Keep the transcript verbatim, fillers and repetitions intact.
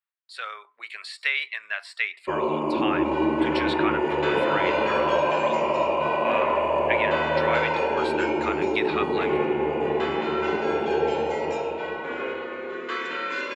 So we can stay in that state for a long time to just kind of proliferate around the world. Um, again, driving towards that kind of GitHub like